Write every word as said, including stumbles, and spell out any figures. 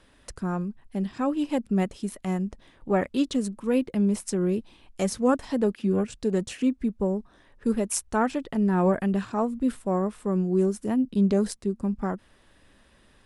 come and how he had met his end were each as great a mystery as what had occurred to the three people who had started an hour and a half before from Willesden in those two compartments.